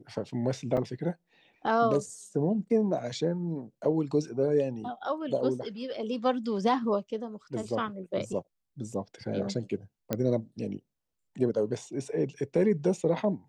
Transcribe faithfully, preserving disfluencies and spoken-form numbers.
فالممثل ده على فكره. اه بس ممكن عشان اول جزء ده يعني، أو اول ده اول جزء بيبقى ليه برضو زهوة كده مختلفة بالظبط عن الباقي. بالظبط بالظبط، فعشان كده بعدين انا يعني جامد قوي. بس الس- التالت ده الصراحه